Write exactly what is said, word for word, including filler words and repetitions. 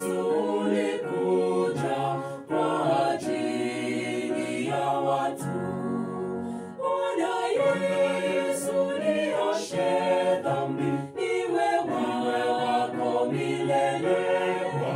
ulikuja kwa ajili ya watu. Bwana Yesu, nioshe dhambi, niwe wako milele.